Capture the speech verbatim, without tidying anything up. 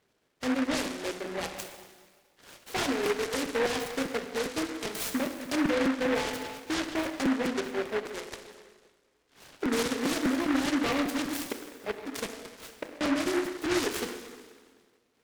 and the wind made them wet. Finally, they ate the last bit of bacon and smoked and burned their last fearful and wonderful hopeless. Immediately, the little man volunteered to stick at the tip, but they never threw it.